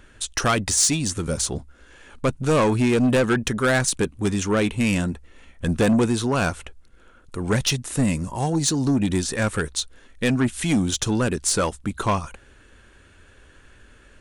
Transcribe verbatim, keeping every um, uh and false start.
tried to seize the vessel, but though he endeavored to grasp it with his right hand and then with his left, the wretched thing always eluded his efforts and refused to let itself be caught.